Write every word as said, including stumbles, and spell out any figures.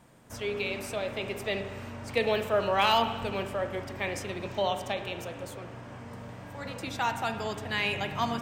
Three games, so I think it's been it's a good one for morale, good one for our group to kind of see that we can pull off tight games like this one. forty-two shots on goal tonight, like almost